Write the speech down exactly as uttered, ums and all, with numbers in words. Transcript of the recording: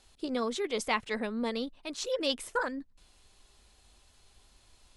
He knows you're just after her money, and she makes fun.